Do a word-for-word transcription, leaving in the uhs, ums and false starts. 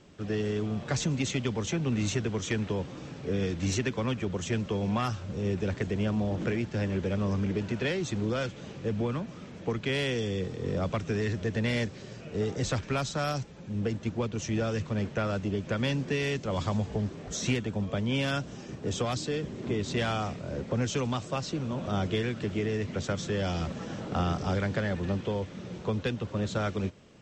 De un, casi un dieciocho por ciento, un diecisiete por ciento, eh, diecisiete coma ocho por ciento más eh, de las que teníamos previstas en el verano dos mil veintitrés, y sin duda es, es bueno porque eh, aparte de, de tener eh, esas plazas, veinticuatro ciudades conectadas directamente, trabajamos con siete compañías, eso hace que sea eh, ponérselo más fácil, ¿no?, a aquel que quiere desplazarse a, a, a Gran Canaria. Por lo tanto, contentos con esa conexión.